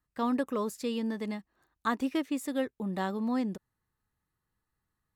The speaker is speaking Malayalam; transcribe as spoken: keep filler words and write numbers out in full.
അക്കൗണ്ട് ക്ലോസ് ചെയ്യുന്നതിന് അധിക ഫീസുകൾ ഉണ്ടാകുമോ എന്തോ!